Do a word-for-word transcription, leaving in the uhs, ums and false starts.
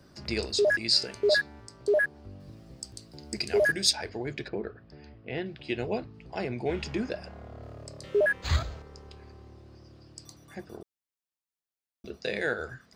the deal is with these things. We can now produce a hyperwave decoder. And you know what? I am going to do that. Hyperwave. There.